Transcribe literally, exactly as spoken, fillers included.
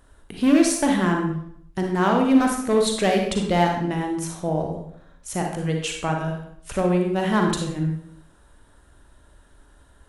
"Here is the ham, and now you must go straight to Dead Man's Hall," said the rich brother, throwing the ham to him.